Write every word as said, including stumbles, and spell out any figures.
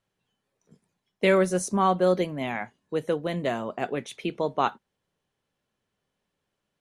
There was a small building there, with a window, at which people bought